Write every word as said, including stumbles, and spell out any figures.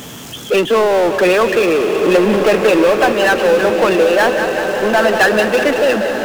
Eso creo que les interpeló también a todos los colegas, fundamentalmente que se